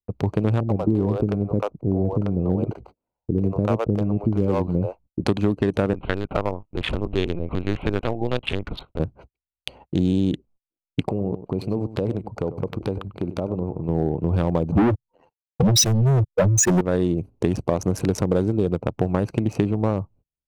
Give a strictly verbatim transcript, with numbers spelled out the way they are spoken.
É porque no Real Madrid ontem ele não, tá, o ontem não, não entra. Ele não tava tendo muitos jogos, né? E todo jogo que ele tava entrando, ele tava deixando dele, né? Inclusive fez até um gol na Champions, né? E, e com, com esse novo técnico, que é o próprio técnico que ele tava no, no, no Real Madrid, não sei se ele vai ter espaço na seleção brasileira, tá? Por mais que ele seja uma,